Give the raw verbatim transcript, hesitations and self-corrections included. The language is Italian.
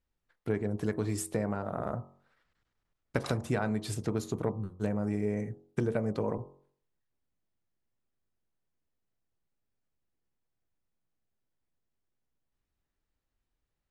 praticamente l'ecosistema per tanti anni c'è stato questo problema di- delle rane toro.